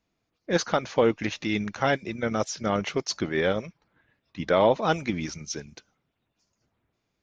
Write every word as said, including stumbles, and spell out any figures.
Es kann folglich denen keinen internationalen Schutz gewähren, die darauf angewiesen sind.